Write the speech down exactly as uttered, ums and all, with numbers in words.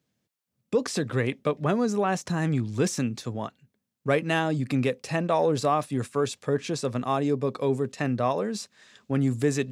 Books are great, but when was the last time you listened to one? Right now, you can get ten dollars off your first purchase of an audiobook over ten dollars when you visit